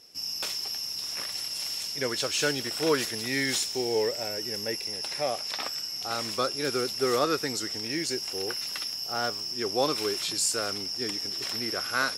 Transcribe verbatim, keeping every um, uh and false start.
you know, which I've shown you before, you can use for uh, you know, making a cut. Um, but you know, there, there are other things we can use it for. Uh, you know, one of which is um, you know, you can, if you need a hat,